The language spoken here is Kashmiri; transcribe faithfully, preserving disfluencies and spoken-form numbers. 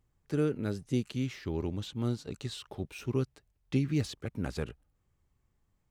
ترٛٲو نزدیٖکی شو رومس منز ٲکس خوبصوٗرت ٹی وی یس پٮ۪ٹھ نظر۔